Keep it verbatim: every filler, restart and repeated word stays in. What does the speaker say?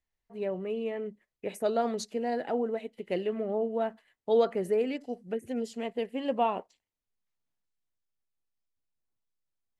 يوميا يحصل لها مشكلة، أول واحد تكلمه هو هو كذلك، بس مش معترفين لبعض.